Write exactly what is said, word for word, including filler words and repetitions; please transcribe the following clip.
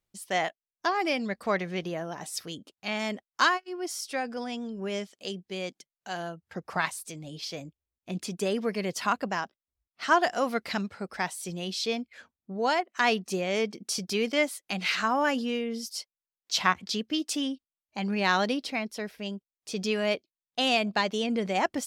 is that I didn't record a video last week, and I was struggling with a bit of procrastination. And today we're going to talk about how to overcome procrastination, what I did to do this, and how I used ChatGPT and Reality Transurfing to do it. And by the end of the episode,